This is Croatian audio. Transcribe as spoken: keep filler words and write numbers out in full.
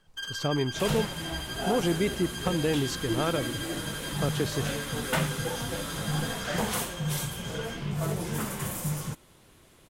sa samim sobom može biti pandemijske naravi, pa će se